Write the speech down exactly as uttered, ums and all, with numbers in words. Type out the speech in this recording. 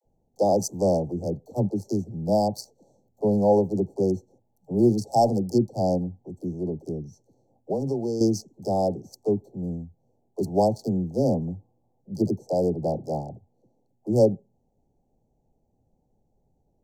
God's love. We had compasses and maps going all over the place, and we were just having a good time with these little kids. One of the ways God spoke to me was watching them get excited about God. We had